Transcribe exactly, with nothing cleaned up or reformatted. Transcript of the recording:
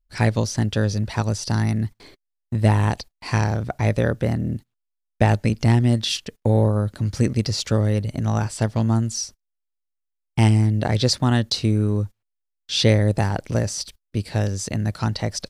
archival centers in Palestine that have either been badly damaged or completely destroyed in the last several months. And I just wanted to share that list because in the context